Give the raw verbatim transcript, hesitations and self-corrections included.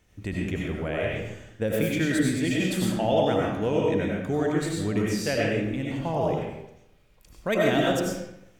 Didn't give it away. That features musicians from all around the globe in a gorgeous wooded setting in Holly. Right now, let's